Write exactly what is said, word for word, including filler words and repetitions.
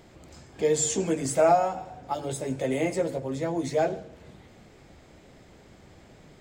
que es suministrada a nuestra inteligencia, a nuestra policía judicial,